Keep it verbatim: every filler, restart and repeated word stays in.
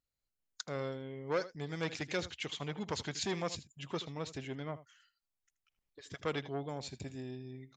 Euh, ouais, mais même avec les casques, tu ressens les coups parce que tu sais, moi, c'est- du coup, à ce moment-là, c'était du M M A. Et c'était pas des gros gants, c'était des